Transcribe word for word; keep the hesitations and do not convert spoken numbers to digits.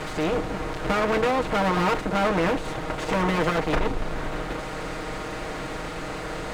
seat. Power windows, power locks, and power mirrors. Steering wheel is R T.